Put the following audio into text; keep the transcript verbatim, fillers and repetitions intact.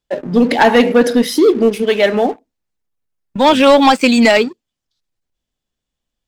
Donc, avec votre fille, bonjour également. Bonjour, moi c'est Linoï.